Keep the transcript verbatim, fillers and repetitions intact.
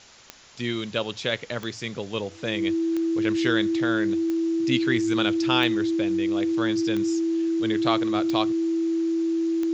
do and double check every single little thing, which I'm sure in turn decreases the amount of time you're spending. Like, for instance, when you're talking about talking